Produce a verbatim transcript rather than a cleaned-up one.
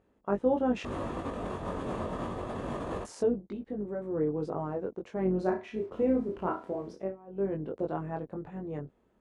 I thought I should... So deep in reverie was I that the train was actually clear of the platforms ere I learned that I had a companion.